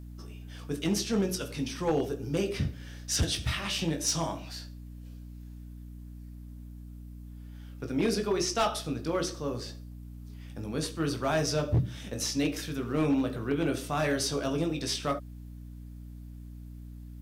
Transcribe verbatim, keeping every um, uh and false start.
with instruments of control that make such passionate songs. But the music always stops when the doors close, and the whispers rise up and snake through the room like a ribbon of fire so elegantly destructive